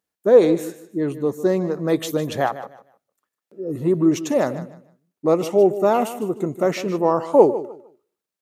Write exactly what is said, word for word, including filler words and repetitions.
Faith is the thing that makes things happen. In Hebrews ten, let us hold fast to the confession of our hope